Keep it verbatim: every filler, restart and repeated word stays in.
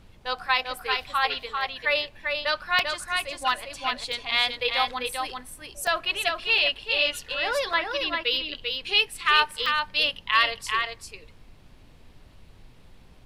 They'll cry because they pottied in the crate. They'll cry just because they want attention and they don't want to sleep. So getting a pig is really like getting a baby. Pigs have a big attitude.